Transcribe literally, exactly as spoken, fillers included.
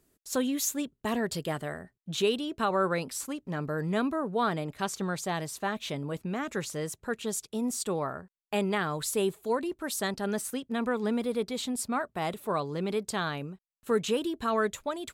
so you sleep better together. J D Power ranks Sleep Number number one in customer satisfaction with mattresses purchased in-store. And now save forty percent on the Sleep Number Limited Edition Smart Bed for a limited time. For J D Power twenty